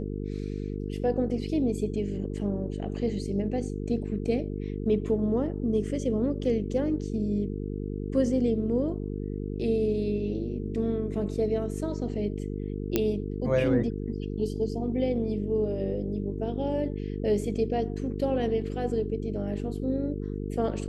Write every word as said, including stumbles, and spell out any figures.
Je sais pas comment t'expliquer, mais c'était... v- Enfin, après, je sais même pas si t'écoutais, mais pour moi, Nekfeu, c'est vraiment quelqu'un qui posait les mots et dont... enfin, qui avait un sens, en fait. Et Ouais, aucune des ouais. musiques ne se ressemblait niveau, euh, niveau parole. Euh, c'était pas tout le temps la même phrase répétée dans la chanson. Enfin, je